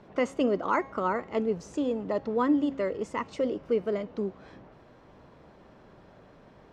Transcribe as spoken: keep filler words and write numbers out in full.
testing with our car, and we've seen that one liter is actually equivalent to